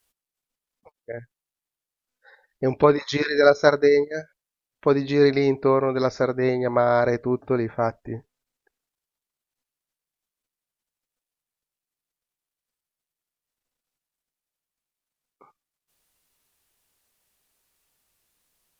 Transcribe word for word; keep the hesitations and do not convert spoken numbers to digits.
Ok. E un po' di giri della Sardegna? Un po' di giri lì intorno della Sardegna, mare, tutto lì fatti.